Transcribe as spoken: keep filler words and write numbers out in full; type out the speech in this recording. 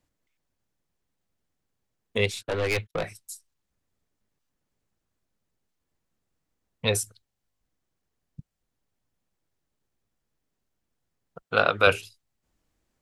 ماشي، انا جبت واحد. اسأل. لا، بري.